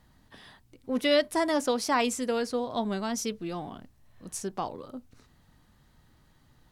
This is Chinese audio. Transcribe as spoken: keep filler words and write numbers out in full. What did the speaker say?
我觉得在那个时候下意识都会说哦没关系不用了，我吃饱了。